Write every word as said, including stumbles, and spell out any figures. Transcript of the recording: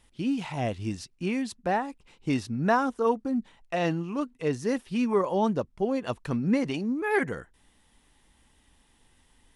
He had his ears back, his mouth open, and looked as if he were on the point of committing murder.